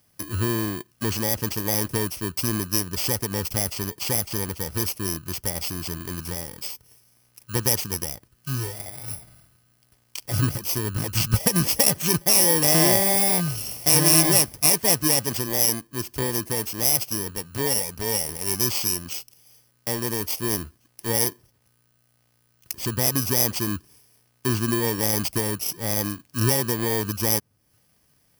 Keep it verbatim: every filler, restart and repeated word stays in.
who was an offensive line coach for a team that gave the second most sacks in N F L history this past season in the Giants. But that's what they got. Yeah. I'm not sure about this Bobby Thompson at all. I mean, look, I thought the offensive line was poorly coached last year, but boy, oh boy, I mean, this seems a little extreme, right? So Bobby Johnson is the New York Lions coach. Um, he held the role of the Giants.